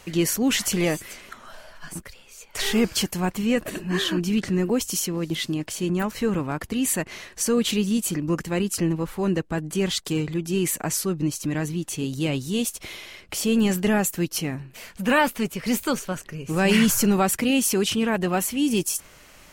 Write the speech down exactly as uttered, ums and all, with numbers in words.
Дорогие слушатели, шепчет в ответ наши удивительные гости сегодняшние. Ксения Алферова, актриса, соучредитель благотворительного фонда поддержки людей с особенностями развития «Я есть». Ксения, здравствуйте. Здравствуйте, Христос воскресе. Воистину воскресе, очень рада вас видеть.